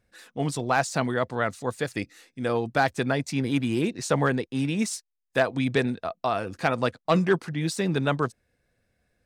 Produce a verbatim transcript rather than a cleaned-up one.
When was the last time we were up around four fifty? You know, back to nineteen eighty-eight, somewhere in the eighties, that we've been uh, kind of like underproducing the number of